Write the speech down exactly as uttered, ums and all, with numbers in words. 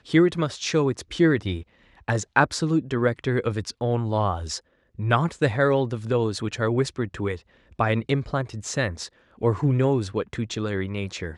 Here it must show its purity as absolute director of its own laws, not the herald of those which are whispered to it by an implanted sense, or who knows what tutelary nature.